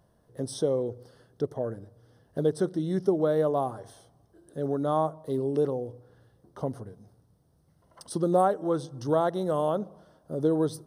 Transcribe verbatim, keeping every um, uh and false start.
and so departed. And they took the youth away alive, and were not a little comforted. So the night was dragging on. Uh, there was